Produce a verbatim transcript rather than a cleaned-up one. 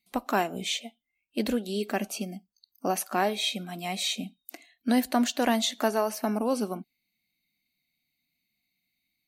успокаивающее, и другие картины, ласкающие, манящие. Но и в том, что раньше казалось вам розовым,